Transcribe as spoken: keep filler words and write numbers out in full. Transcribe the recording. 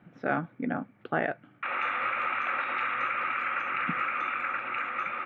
So, you know, play it.